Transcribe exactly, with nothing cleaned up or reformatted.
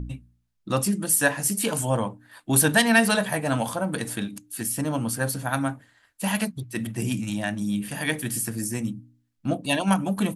لطيف بس حسيت فيه افوره. وصدقني انا عايز اقول لك حاجه، انا مؤخرا بقيت في ال- في السينما المصريه بصفه عامه في حاجات بت- بتضايقني، يعني في حاجات بتستفزني. ممكن يعني هم ممكن